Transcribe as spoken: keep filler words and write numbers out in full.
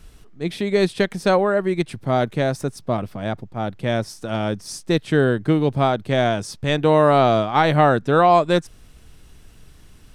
Make sure you guys check us out wherever you get your podcasts. That's Spotify, Apple Podcasts, uh, Stitcher, Google Podcasts, Pandora, iHeart. They're all that's